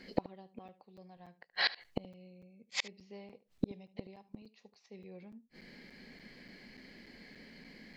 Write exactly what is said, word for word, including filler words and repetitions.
baharatlar kullanarak e, sebze yemekleri yapmayı çok seviyorum.